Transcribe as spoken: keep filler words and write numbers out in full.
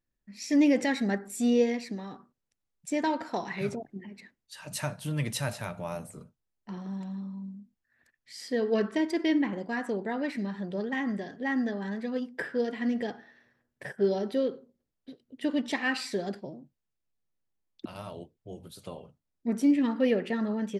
是那个叫什么街什么街道口还是叫什么来着？恰恰就是那个恰恰瓜子。哦，是我在这边买的瓜子，我不知道为什么很多烂的，烂的完了之后一磕，它那个壳就就就会扎舌头。啊，我我不知道。我经常会有这样的问题，